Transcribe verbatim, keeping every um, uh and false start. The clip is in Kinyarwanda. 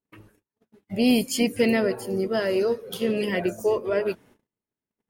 b'iyi kipe n'abakinnyi bayo by'umwihariko babigaragaje.